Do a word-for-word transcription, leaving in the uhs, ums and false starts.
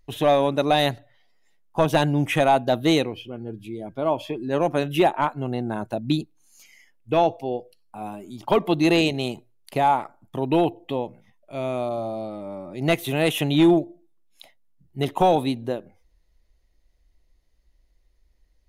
Ursula von der Leyen cosa annuncerà davvero sull'energia, però se l'Europa Energia A non è nata, B dopo uh, il colpo di reni che ha prodotto uh, il Next Generation E U nel Covid,